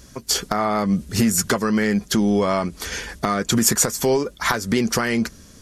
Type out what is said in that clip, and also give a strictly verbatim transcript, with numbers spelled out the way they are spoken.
Um, his government to um, uh, to be successful has been trying